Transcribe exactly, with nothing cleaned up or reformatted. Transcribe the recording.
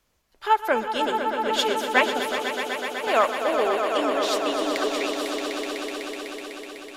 Apart from Guinea, which is Francophone, they are all English-speaking countries.